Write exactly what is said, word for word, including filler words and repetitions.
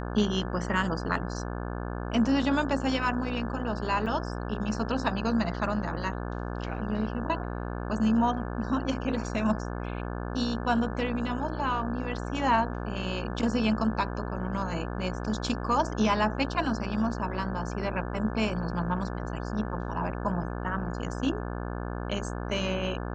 y pues eran los Lalos. Entonces yo me empecé a llevar muy bien con los Lalos y mis otros amigos me dejaron de hablar. Y yo dije, bueno, pues ni modo, ¿no? Ya que lo hacemos. Y cuando terminamos la universidad, eh, yo seguí en contacto con uno de, de estos chicos y a la fecha nos seguimos hablando así, de repente nos mandamos mensajitos para ver cómo estamos y así. Este,